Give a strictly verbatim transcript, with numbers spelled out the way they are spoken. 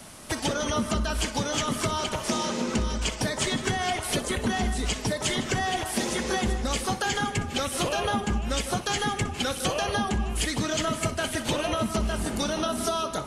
Não solta não, não solta não. Segura, não solta, segura, não solta, segura, não solta.